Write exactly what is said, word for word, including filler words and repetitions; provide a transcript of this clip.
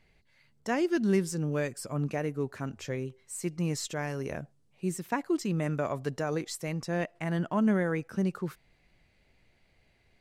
David lives and works on Gadigal country, Sydney, Australia. He's a faculty member of the Dulwich Centre and an honorary clinical